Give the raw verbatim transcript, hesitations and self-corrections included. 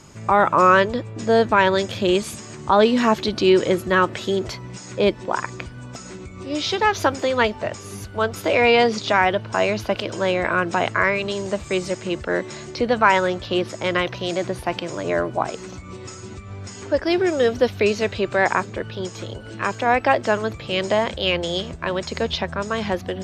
are on the violin case, all you have to do is now paint it black. You should have something like this. Once the area is dried, apply your second layer on by ironing the freezer paper to the violin case, and I painted the second layer white. Quickly remove the freezer paper after painting. After I got done with Panda Annie, I went to go check on my husband